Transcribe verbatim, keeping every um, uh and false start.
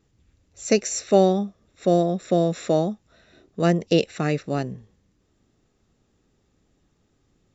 six four four four four one eight five one